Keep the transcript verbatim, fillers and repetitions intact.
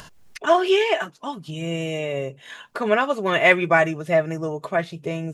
Oh, yeah. Oh, yeah. Come on, I was when everybody was having their little crushy things.